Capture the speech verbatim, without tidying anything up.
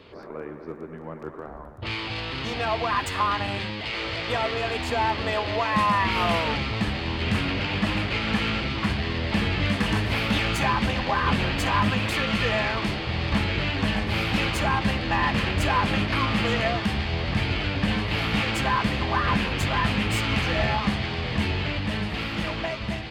Slaves of the new underground. You know what, honey? You're really driving me wild. You drive me wild, you drive me crazy. You drive me mad, you drive me goofy. You drive me wild, you drive me crazy.